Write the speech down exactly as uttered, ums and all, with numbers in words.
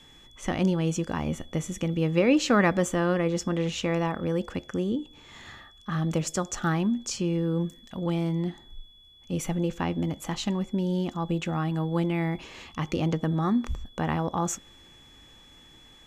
So anyways, you guys, this is going to be a very short episode. I just wanted to share that really quickly. Um, there's still time to win a seventy-five minute session with me. I'll be drawing a winner at the end of the month, but I will also